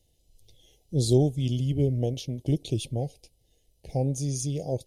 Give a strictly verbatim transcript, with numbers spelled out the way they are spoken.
So wie Liebe Menschen glücklich macht, kann sie sie auch